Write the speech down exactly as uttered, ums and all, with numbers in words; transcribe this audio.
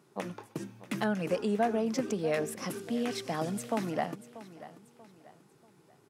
Only the Eva range of deos has pH balance formula.